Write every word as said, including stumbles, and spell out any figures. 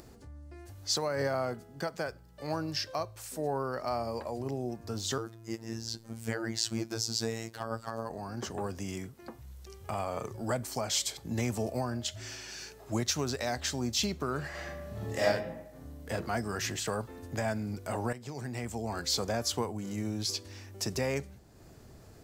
So I uh, got that orange up for uh, a little dessert. It is very sweet. This is a Cara Cara orange, or the uh, red-fleshed navel orange, which was actually cheaper at, at my grocery store than a regular navel orange. So that's what we used today.